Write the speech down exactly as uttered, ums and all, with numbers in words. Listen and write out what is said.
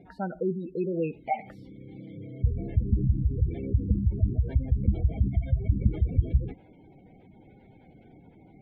on O D eight oh eight X.